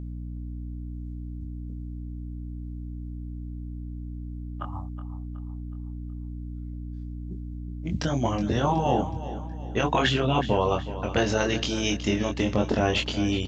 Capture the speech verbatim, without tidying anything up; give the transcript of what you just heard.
Então, mano, eu, eu gosto de jogar bola. Apesar de que teve um tempo atrás que